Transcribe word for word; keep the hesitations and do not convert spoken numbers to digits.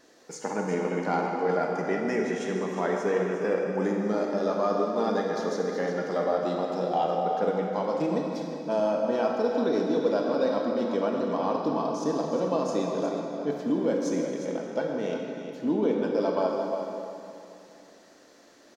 ස්ථාන මේ වන විකාරක වෙලා තිබෙන්නේ විශේෂයෙන්ම ෆයිසර් එකට මුලින්ම ලබා දුන්නා. දැන් AstraZeneca එකට ලබා දීමත් ආරම්භ කරමින් පවතින්නේ. මේ අතරතුරේදී ඔබ දන්නවා දැන් අපි මේ ගෙවන්නේ මාර්තු මාසයේ ලබන මාසයේ ඉඳලා මේ ෆ්ලූ වැක්සින් එක නැත්නම් මේ ෆ්ලූ එන්නත ලබා